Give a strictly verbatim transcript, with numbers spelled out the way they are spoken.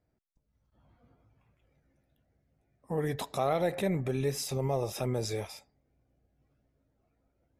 Ur yi-d-qqar ara kan belli tesselmadeḍ tamaziɣt.